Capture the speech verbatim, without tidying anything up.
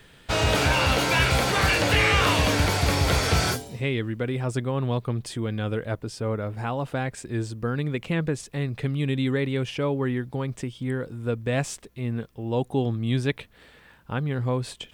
Hey everybody, how's it going? Welcome to another episode of Halifax is Burning, the campus and community radio show where you're going to hear the best in local music. I'm your host,